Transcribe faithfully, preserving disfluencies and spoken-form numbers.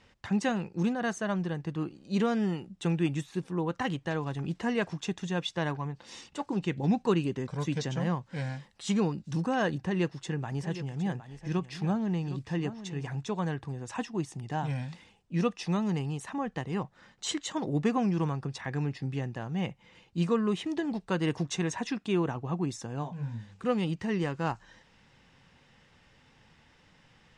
당장 우리나라 사람들한테도 이런 정도의 뉴스 플로우가 딱 있다라고 하자면 이탈리아 국채 투자합시다라고 하면 조금 이렇게 머뭇거리게 될 수 있잖아요. 예. 지금 누가 이탈리아 국채를 많이 사주냐면 많이 유럽 중앙은행이 유럽 이탈리아 중앙은행이. 국채를 양적 완화를 통해서 사주고 있습니다. 예. 유럽 중앙은행이 삼월 달에요. 칠천오백억 유로만큼 자금을 준비한 다음에 이걸로 힘든 국가들의 국채를 사줄게요라고 하고 있어요. 음. 그러면 이탈리아가